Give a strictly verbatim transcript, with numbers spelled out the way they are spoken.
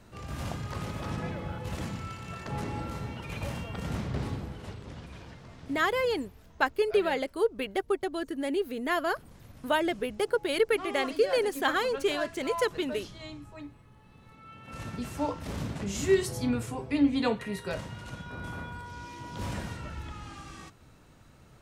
నారాయణ్, పక్కింటి వాళ్లకు బిడ్డ పుట్టబోతుందని విన్నావా? వాళ్ళ బిడ్డకు పేరు పెట్టడానికి నేను సహాయం చేయవచ్చని చెప్పింది.